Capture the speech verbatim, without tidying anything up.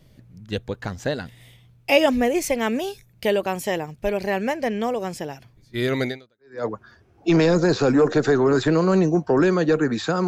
después cancelan. Ellos me dicen a mí que lo cancelan, pero realmente no lo cancelaron. Siguieron vendiendo de agua. Inmediatamente salió el jefe de gobierno diciendo, no, no hay ningún problema, ya revisamos.